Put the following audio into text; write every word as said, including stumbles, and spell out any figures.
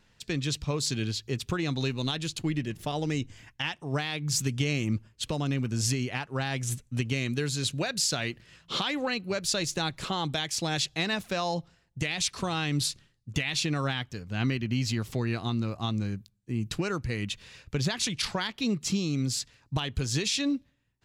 Spin just posted it. It's, it's pretty unbelievable. And I just tweeted it. Follow me at Rags the Game. Spell my name with a Z, at Rags the Game. There's this website, high rank websites dot com backslash N F L dash crimes dash interactive. I made it easier for you on the on the, the Twitter page. But it's actually tracking teams by position,